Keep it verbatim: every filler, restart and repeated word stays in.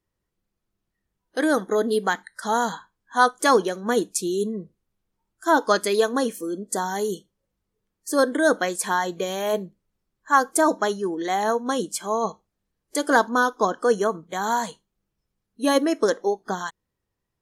เรื่องปรนนิบัติข้าหากเจ้ายังไม่ชินข้าก็จะยังไม่ฝืนใจส่วนเรื่องไปชายแดนหากเจ้าไปอยู่แล้วไม่ชอบจะกลับมาก่อนก็ย่อมได้ยายไม่เปิดโอกาส